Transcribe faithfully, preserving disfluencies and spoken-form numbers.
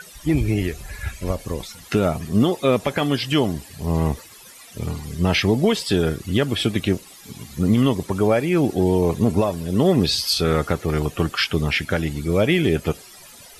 иные вопросы. Да, ну, пока мы ждем нашего гостя, я бы все-таки немного поговорил о, ну, главная новость, о которой вот только что наши коллеги говорили, это